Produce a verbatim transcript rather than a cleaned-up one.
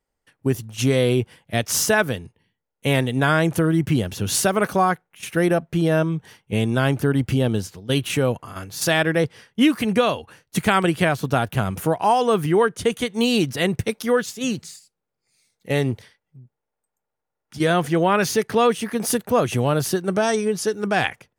with Jay at seven and nine thirty p.m. So seven o'clock straight up p m and nine thirty p.m. is the Late Show on Saturday. You can go to comedy castle dot com for all of your ticket needs and pick your seats. And, you know, if you want to sit close, you can sit close. You want to sit in the back, you can sit in the back.